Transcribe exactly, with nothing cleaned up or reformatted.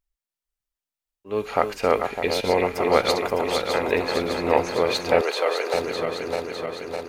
Lugaktok is one of the west coast and England's Northwest Territories.